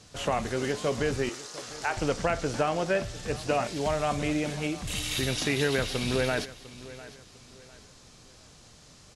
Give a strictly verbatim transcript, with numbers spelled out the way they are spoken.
restaurant because we get so busy. After the prep is done with it, it's done. You want it on medium heat. You can see here we have some really nice